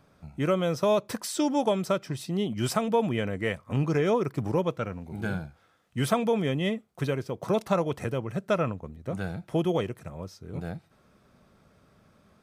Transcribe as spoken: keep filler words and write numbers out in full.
이러면서 특수부 검사 출신이 유상범 의원에게 안 그래요? 이렇게 물어봤다라는 거고 네. 유상범 의원이 그 자리에서 그렇다라고 대답을 했다라는 겁니다. 네. 보도가 이렇게 나왔어요. 네.